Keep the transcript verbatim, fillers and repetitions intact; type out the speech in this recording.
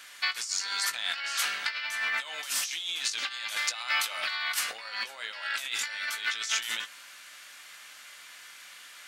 This is in his pants. No one dreams of being a doctor or a lawyer or anything. They just dream it.